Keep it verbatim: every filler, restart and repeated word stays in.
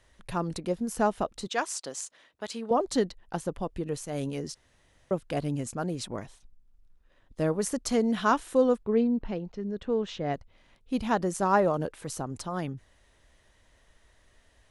come to give himself up to justice, but he wanted, as the popular saying is, of getting his money's worth. There was the tin half full of green paint in the tool shed. He'd had his eye on it for some time.